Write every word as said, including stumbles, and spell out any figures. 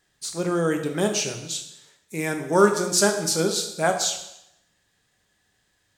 It's literary dimensions. And words and sentences, that's